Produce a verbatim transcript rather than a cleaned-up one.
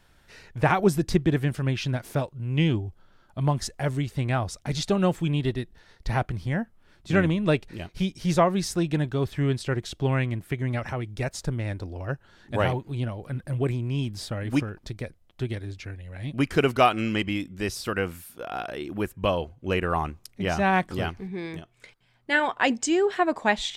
That was the tidbit of information that felt new amongst everything else. I just don't know if we needed it to happen here. Do you know mm. what I mean? Like, yeah. he he's obviously going to go through and start exploring and figuring out how he gets to Mandalore and right. how, you know, and, and what he needs, sorry, we, for to get to get his journey, right? We could have gotten maybe this sort of uh, with Bo later on. Exactly. Yeah. Yeah. Mm-hmm. yeah. Now, I do have a question.